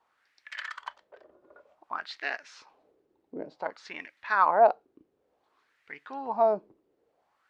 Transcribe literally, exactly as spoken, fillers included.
Watch this. We're going to start seeing it power up. Pretty cool, huh?